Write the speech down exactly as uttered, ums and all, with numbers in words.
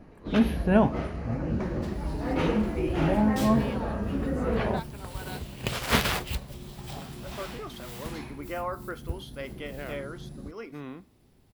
응? 그래요. We get our crystals, they get theirs, and we leave. Mm-hmm.